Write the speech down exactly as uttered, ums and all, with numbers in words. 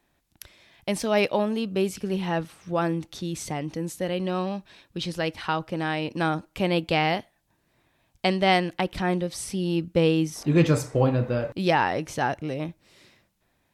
And so I only basically have one key sentence that I know, which is like, how can I, no, can I get? And then I kind of see base. You can just point at that. Yeah, exactly.